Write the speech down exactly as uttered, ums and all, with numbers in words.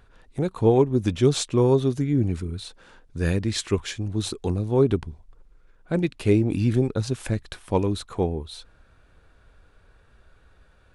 In accord with the just laws of the universe, their destruction was unavoidable, and it came even as effect follows cause.